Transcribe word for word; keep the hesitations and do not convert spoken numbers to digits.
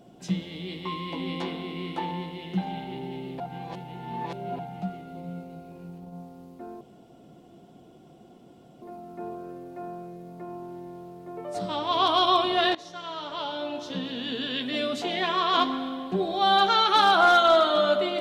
草原上只留下我